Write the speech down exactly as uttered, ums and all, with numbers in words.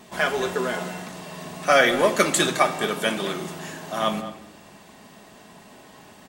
Have a look around. Hi, welcome to the cockpit of Vindaloo. Um,